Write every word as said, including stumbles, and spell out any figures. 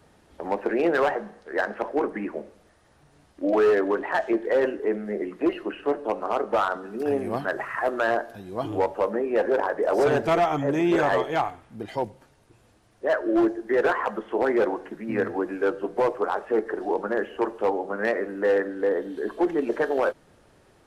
المصريين الواحد يعني فخور بيهم، والحق اتقال ان الجيش والشرطه النهارده عاملين أيوة. ملحمه أيوة. وطنيه غير عاديه، اولا سيطره امنيه رائعه بالحب، لا وبيرحب بالصغير والكبير والضباط والعساكر وامناء الشرطه وامناء ال ال ال كل اللي كانوا